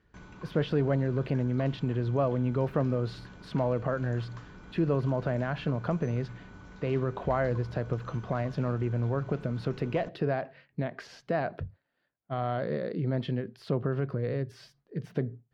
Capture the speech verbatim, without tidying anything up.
especially when you're looking, and you mentioned it as well, when you go from those smaller partners to those multinational companies, they require this type of compliance in order to even work with them. So to get to that next step, uh, you mentioned it so perfectly. It's it's the